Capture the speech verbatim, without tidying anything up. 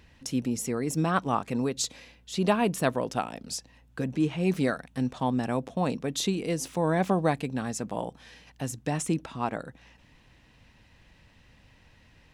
T V series Matlock, in which she died several times, Good Behavior, and Palmetto Point, but she is forever recognizable as Bessie Potter.